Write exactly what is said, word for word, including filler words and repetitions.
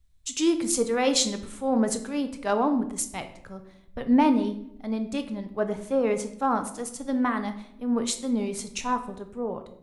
Due consideration, the performers agreed to go on with the spectacle, but many and indignant were the theories advanced as to the manner in which the news had travelled abroad.